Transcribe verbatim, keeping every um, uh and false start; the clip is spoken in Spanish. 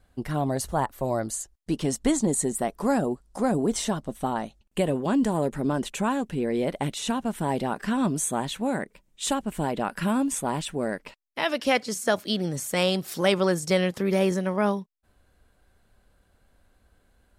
commerce platforms. Because businesses that grow, grow with Shopify. Get a one dollar per month trial period at shopify.com slash work. Shopify.com slash work. Ever catch yourself eating the same flavorless dinner three days in a row?